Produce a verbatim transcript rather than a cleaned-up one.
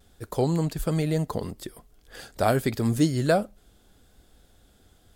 kom de till familjen Kontio. Där fick de vila